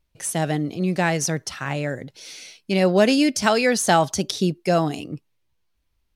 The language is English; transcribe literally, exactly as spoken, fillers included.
seven and you guys are tired, you know, what do you tell yourself to keep going?